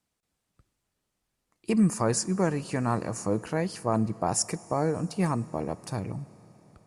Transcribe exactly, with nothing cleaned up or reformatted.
Ebenfalls überregional erfolgreich waren die Basketball- und die Handballabteilung.